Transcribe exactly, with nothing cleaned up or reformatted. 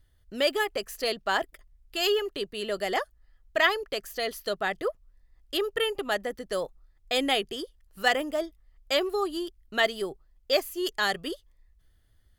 mega textile park కెఎంటిపిలో గల prime textiles తో పాటు ఇమ్ప్రింట్ మద్దతుతో ఎన్ఐటి, వరంగల్, ఎంఒఇ మరియు ఎస్ఇఆర్బి